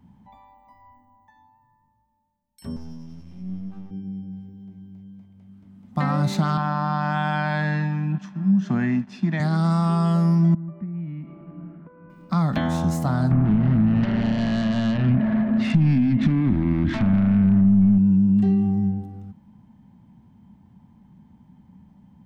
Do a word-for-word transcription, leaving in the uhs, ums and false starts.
巴山楚水凄凉地，二十三年弃之身。